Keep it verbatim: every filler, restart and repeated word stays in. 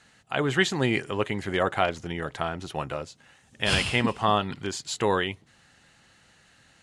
I was recently looking through the archives of the New York Times, as one does, and I came upon this story.